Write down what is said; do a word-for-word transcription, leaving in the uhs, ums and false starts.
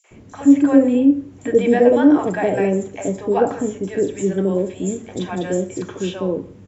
Consequently, the development of guidelines as to what constitutes reasonable fees and charges is crucial.